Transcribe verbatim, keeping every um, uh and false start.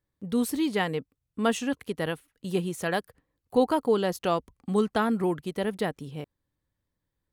دوسری جانب مشرق کی طرف یہی سڑک Coca Cola stop Multan road کی طرف جاتی ہے ۔